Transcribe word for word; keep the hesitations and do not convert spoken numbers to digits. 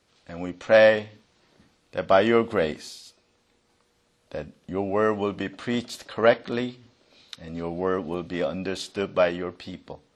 And we pray that by your grace, that your word will be preached correctly and your word will be understood by your people.